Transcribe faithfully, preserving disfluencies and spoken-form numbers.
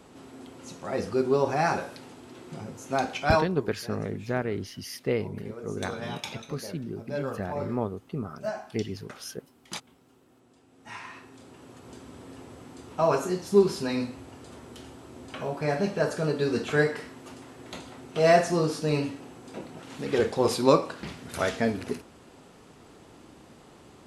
Potendo personalizzare i sistemi e i programmi, è possibile utilizzare in modo ottimale le risorse. Oh, it's, it's loosening. Okay, I think that's going to do the trick. Yeah, it's loosening. Let me get a closer look. If I can get...